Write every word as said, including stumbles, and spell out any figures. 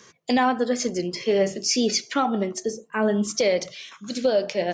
Another resident who has achieved prominence is Alan Stead, woodworker.